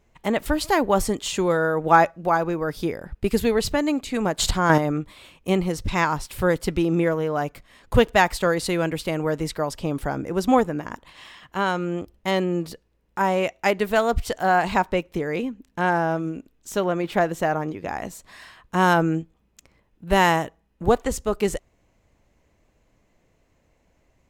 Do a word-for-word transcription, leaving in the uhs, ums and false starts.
And at first I wasn't sure why why we were here, because we were spending too much time in his past for it to be merely like quick backstory so you understand where these girls came from. It was more than that. Um, and I I developed a half-baked theory. Um, so let me try this out on you guys. Um, that what this book is